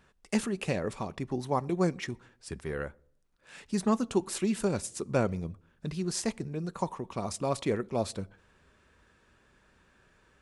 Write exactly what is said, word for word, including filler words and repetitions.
"Every care of Hartlepool's wonder, won't you?" said Vera. "His mother took three firsts at Birmingham, and he was second in the cockerel class last year at Gloucester."